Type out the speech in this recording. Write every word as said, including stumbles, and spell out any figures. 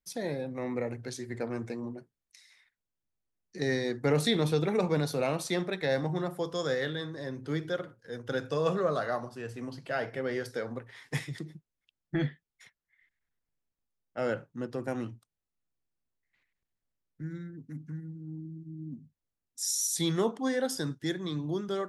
sé nombrar específicamente en una. Eh, pero sí, nosotros los venezolanos siempre que vemos una foto de él en, en Twitter, entre todos lo halagamos y decimos que, ay, qué bello este hombre. A ver, me toca a mí. Mm, mm, mm. Si no pudiera sentir ningún dolor